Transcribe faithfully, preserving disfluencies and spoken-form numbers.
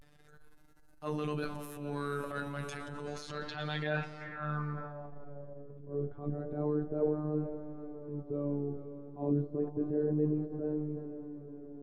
a little bit before my technical start time, I guess, um, or the contract hours that we're on, and so I'll just like sit there and maybe spend